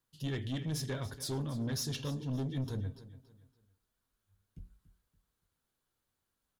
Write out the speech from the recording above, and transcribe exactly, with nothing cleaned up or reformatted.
Die Ergebnisse der Aktion am Messestand und im Internet.